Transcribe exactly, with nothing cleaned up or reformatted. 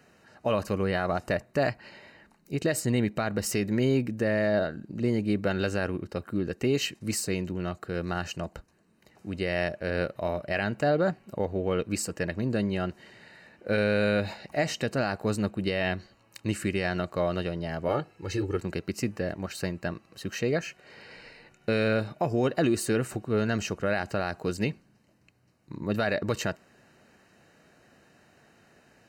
alattvalójává tette. Itt lesz egy némi párbeszéd még, de lényegében lezárult a küldetés, visszaindulnak másnap ugye a Erentelbe, ahol visszatérnek mindannyian. Este találkoznak ugye Nifiriának a nagyanyjával, most itt ugrottunk egy picit, de most szerintem szükséges, ahol először fog nem sokra rá találkozni, vagy várj, bocsánat,